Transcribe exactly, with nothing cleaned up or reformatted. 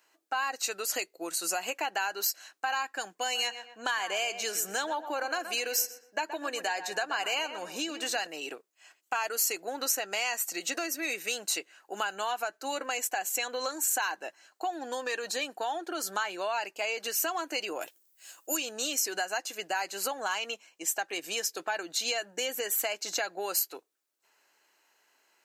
Parte dos recursos arrecadados para a campanha Maré diz não ao coronavírus da comunidade da Maré, no Rio de Janeiro. Para o segundo semestre de dois mil e vinte, uma nova turma está sendo lançada, com um número de encontros maior que a edição anterior. O início das atividades online está previsto para o dia dezessete de agosto.